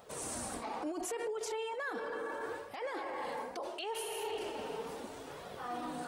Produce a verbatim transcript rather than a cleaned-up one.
मुझसे पूछ रही है ना, है ना? तो इफ